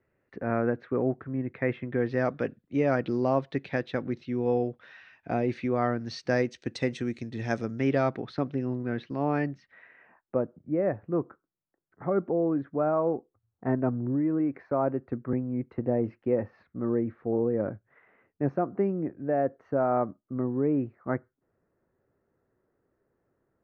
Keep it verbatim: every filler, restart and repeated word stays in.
Uh, that's where all communication goes out. But yeah, I'd love to catch up with you all. Uh, if you are in the States, potentially we can do, have a meetup or something along those lines. But yeah, look, hope all is well. And I'm really excited to bring you today's guest, Marie Forleo. Now, something that uh, Marie, like,